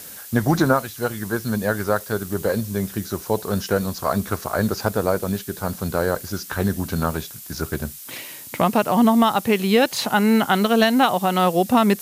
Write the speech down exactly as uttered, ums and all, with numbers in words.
Eine gute Nachricht wäre gewesen, wenn er gesagt hätte, wir beenden den Krieg sofort und stellen unsere Angriffe ein. Das hat er leider nicht getan. Von daher ist es keine gute Nachricht, diese Rede. Trump hat auch nochmal appelliert an andere Länder, auch an Europa, mit